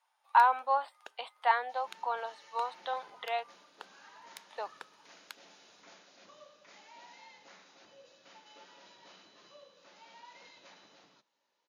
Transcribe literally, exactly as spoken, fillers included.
ambos estando con los Boston Red Sox.